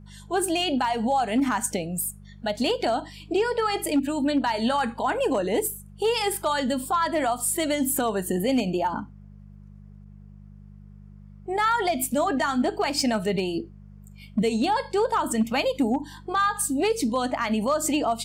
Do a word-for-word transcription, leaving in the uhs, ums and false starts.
was laid by Warren Hastings. But later, due to its improvement by Lord Cornwallis, he is called the father of civil services in India. Now let's note down the question of the day. The year two thousand twenty-two marks which birth anniversary of